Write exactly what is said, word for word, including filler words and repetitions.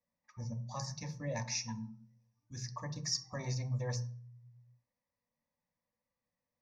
with a positive reaction, with critics praising their